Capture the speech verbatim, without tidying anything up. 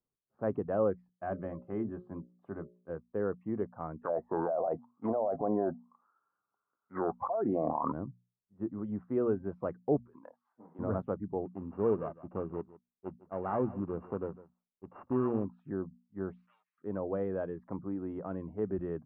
psychedelics advantageous in sort of a therapeutic context, so that, like, you know, like when you're you're partying on them, what you feel is this like openness. You know, right. That's why people enjoy that, because it it allows you to sort of experience your your in a way that is completely uninhibited